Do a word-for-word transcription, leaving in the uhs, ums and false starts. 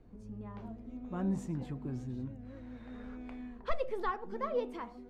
için geldim. Ben de seni çok özledim. Hadi kızlar bu kadar yeter.